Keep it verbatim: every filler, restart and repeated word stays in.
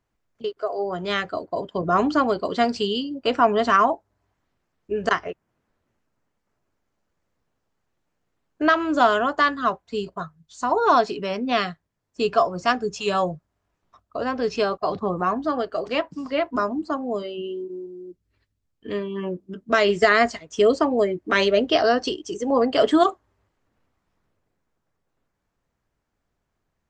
Thì cậu ở nhà cậu cậu thổi bóng xong rồi cậu trang trí cái phòng cho cháu. Giải năm giờ nó tan học thì khoảng sáu giờ chị về đến nhà, thì cậu phải sang từ chiều. Cậu sang từ chiều cậu thổi bóng xong rồi cậu ghép ghép bóng xong rồi ừm, bày ra trải chiếu xong rồi bày bánh kẹo cho chị chị sẽ mua bánh kẹo trước.